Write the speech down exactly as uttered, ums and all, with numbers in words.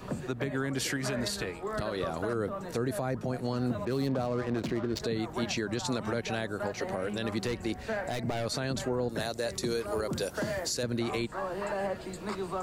the bigger industries in the state. Oh, yeah. We're a thirty-five point one billion dollars industry to the state each year, just in the production agriculture part. And then if you take the ag bioscience world and add that to it, we're up to seventy-eight